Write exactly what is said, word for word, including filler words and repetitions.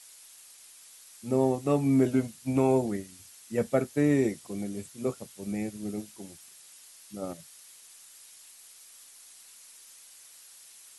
No, no, me lo, no, güey. Y aparte con el estilo japonés, güey, como que, no.